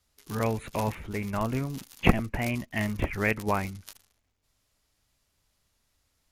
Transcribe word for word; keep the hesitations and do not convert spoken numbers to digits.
Rolls of linoleum, champagne and red wine.